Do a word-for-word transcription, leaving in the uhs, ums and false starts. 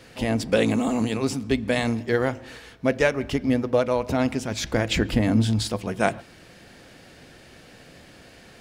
Cans banging on them, you know, listen to the big band era. My dad would kick me in the butt all the time because I'd scratch your cans and stuff like that.